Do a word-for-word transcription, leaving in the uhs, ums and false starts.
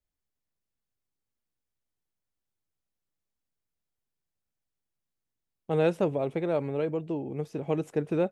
انا لسه على فكره من رايي برضو نفس الحوار اللي اتكلمت ده.